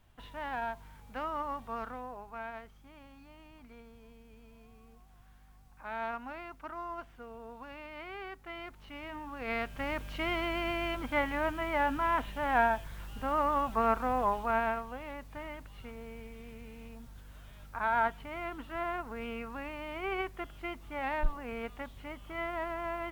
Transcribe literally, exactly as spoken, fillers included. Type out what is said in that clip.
Доброго сіяли, а мы просу вытопчем, вытопчем, зеленая наша доброго вытопчем. А чем же вы вытопчете, вытопчете